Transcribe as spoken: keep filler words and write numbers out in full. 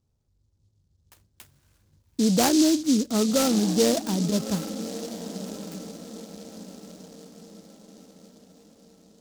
Ìdáméjì ọgọ́rùn-ún jẹ́ àádọ́ta.